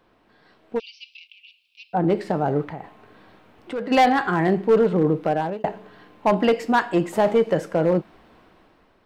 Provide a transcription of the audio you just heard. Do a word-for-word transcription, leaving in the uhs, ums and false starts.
પોલીસે અનેક સવાલ ઉઠાયા। ચોટીલાના આણંદપુર રોડ ઉપર આવેલા કોમ્પ્લેક્સમાં એકસાથે તસ્કરો